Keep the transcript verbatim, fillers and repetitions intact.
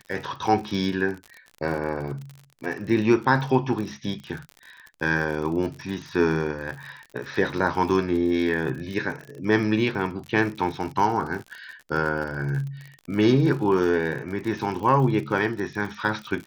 être tranquille, euh, des lieux pas trop touristiques, euh, où on puisse euh, faire de la randonnée, euh, lire, même lire un bouquin de temps en temps, hein, euh, mais, euh, mais des endroits où il y a quand même des infrastructures